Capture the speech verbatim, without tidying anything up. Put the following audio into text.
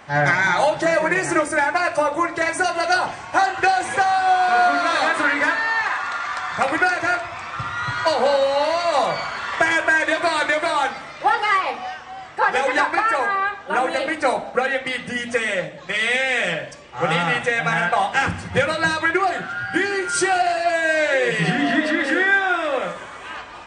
อ่าโอเควันนี้สนุกสนานมากขอบคุณแกงส้มแล้วก็ฮันเดอร์สโตนขอบคุณมากครับสวัสดีครับขอบคุณมากครับโอ้โหแต่แต่เดี๋ยวก่อนเดี๋ยวก่อนว่าไงเรายังไม่จบเรายังไม่จบเรายังมีดีเจนี่วันนี้ดีเจมาต่ออ่ะเดี๋ยวเราลาไปด้วยดีเจ